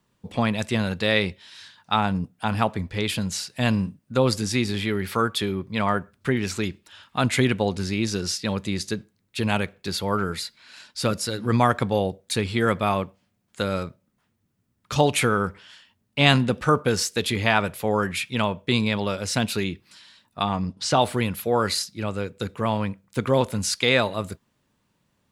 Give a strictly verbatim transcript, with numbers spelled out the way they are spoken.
point at the end of the day on on helping patients. And those diseases you refer to, you know, are previously untreatable diseases, you know, with these de- genetic disorders. So it's uh, remarkable to hear about the culture and the purpose that you have at Forge, you know, being able to essentially um, self-reinforce, you know, the the growing, the growth and scale of the